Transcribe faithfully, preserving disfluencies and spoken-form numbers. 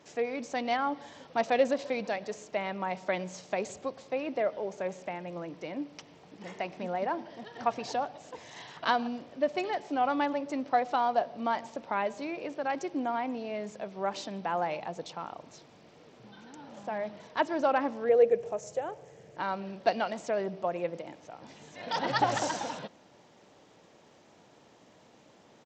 Food. So now my photos of food don't just spam my friend's Facebook feed, they're also spamming LinkedIn. You can thank me later. Coffee shots. Um, the thing that's not on my LinkedIn profile that might surprise you is that I did nine years of Russian ballet as a child. So as a result, I have really good posture, um, but not necessarily the body of a dancer.